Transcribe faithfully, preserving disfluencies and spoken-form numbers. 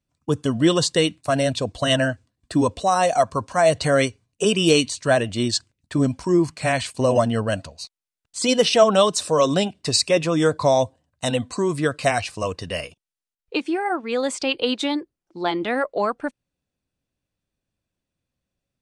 with the Real Estate Financial Planner to apply our proprietary eighty-eight strategies to improve cash flow on your rentals. See the show notes for a link to schedule your call and improve your cash flow today. If you're a real estate agent, lender, or professional,